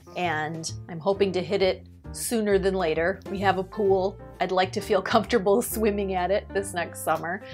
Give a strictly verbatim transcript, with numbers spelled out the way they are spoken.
and I'm hoping to hit it sooner than later. We have a pool. I'd like to feel comfortable swimming at it this next summer.